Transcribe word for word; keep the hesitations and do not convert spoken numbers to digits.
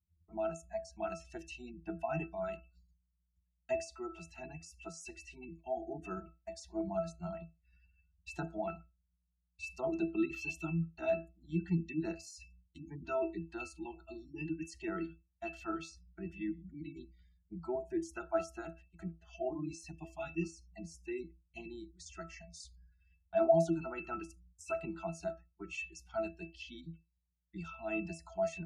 minus x minus fifteen divided by x squared plus ten x plus sixteen all over x squared minus nine. Step one. Start with the belief system that you can do this, even though it does look a little bit scary at first. But if you really go through it step by step, you can totally simplify this and state any restrictions. I'm also going to write down this second concept, which is kind of the key behind this question